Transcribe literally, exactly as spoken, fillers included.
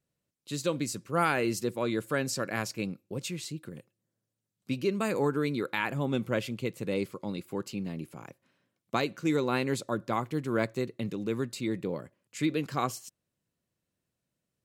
Just don't be surprised if all your friends start asking, what's your secret? Begin by ordering your at-home impression kit today for only fourteen ninety-five. Byte Clear aligners are doctor-directed and delivered to your door. Treatment costs